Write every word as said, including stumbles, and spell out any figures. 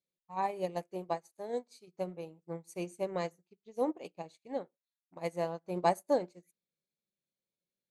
Ai, ela tem bastante também, não sei se é mais do que Prison Break, acho que não, mas ela tem bastante, assim.